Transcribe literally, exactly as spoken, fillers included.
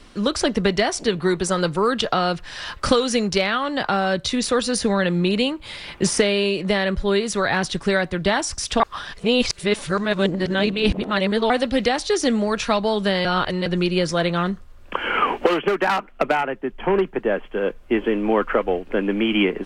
looks like the Podesta Group is on the verge of closing down. Uh, two sources who were in a meeting say that employees were asked to clear out their desks. Are the Podestas in more trouble than uh, the media is letting on? Well, there's no doubt about it that Tony Podesta is in more trouble than the media is